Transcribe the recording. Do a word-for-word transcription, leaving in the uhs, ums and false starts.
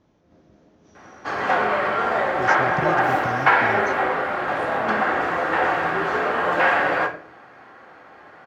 Посмотреть джи ти эй пять.